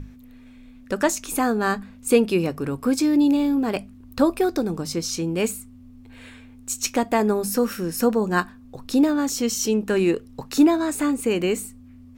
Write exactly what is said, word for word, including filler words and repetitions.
渡嘉敷さんはせんきゅうひゃくろくじゅうにねん生まれ、東京都のご出身です。父方の祖父祖母が沖縄出身という沖縄三世です。